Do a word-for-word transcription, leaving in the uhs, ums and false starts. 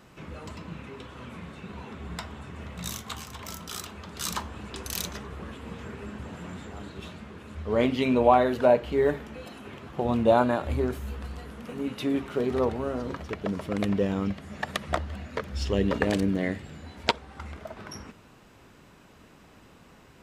Arranging the wires back here, pulling down out here. I need to create a little room. Tipping the front end down, sliding it down in there.